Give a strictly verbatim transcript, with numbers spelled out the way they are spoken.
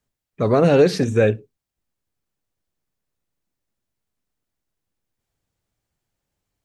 طب انا هغش ازاي؟